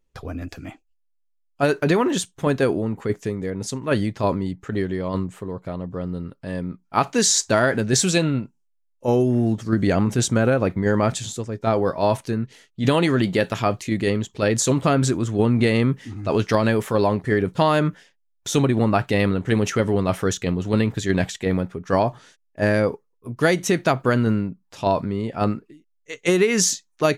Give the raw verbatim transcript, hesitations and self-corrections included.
to win into me. I, I do want to just point out one quick thing there, and it's something that you taught me pretty early on for Lorcana, Brendan. Um, at the start, now this was in old Ruby Amethyst meta, like mirror matches and stuff like that, where often you don't really get to have two games played. Sometimes it was one game mm-hmm. that was drawn out for a long period of time. Somebody won that game, and then pretty much whoever won that first game was winning because your next game went to a draw. Uh, great tip that Brendan taught me, and it is like